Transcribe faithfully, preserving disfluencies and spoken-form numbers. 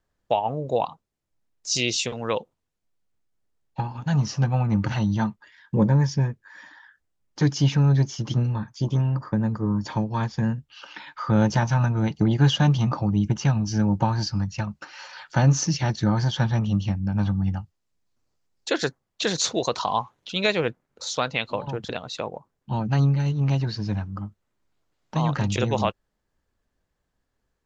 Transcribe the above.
黄瓜、鸡胸肉。哦，那你吃的跟我有点不太一样。我那个是就鸡胸肉就鸡丁嘛，鸡丁和那个炒花生，和加上那个有一个酸甜口的一个酱汁，我不知道是什么酱，反正吃起来主要是酸酸甜甜的那种味道。就是就是醋和糖，就应该就是酸甜口，就是哦这两个效果。哦，那应该应该就是这两个，但又哦，你感觉我觉得不好